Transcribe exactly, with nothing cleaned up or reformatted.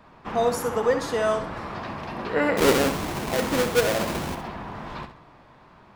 Post of the windshield.